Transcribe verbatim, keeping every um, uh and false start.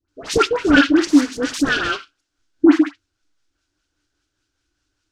Eu preciso desse canal.